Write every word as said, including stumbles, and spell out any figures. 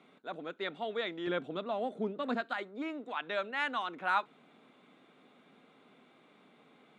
แล้วผมจะเตรียมห้องไว้อย่างดีเลยผมรับรองว่าคุณต้องประทับใจยิ่งกว่าเดิมแน่นอนครับ